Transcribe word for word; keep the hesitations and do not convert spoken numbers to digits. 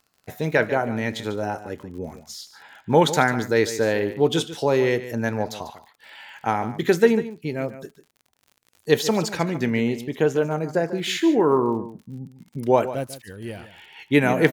I think I've gotten an answer to that like once. Most times they say, well, just play it and then we'll talk. Um, because they, you know, if someone's coming to me, it's because they're not exactly sure what. That's fair, yeah. You know, if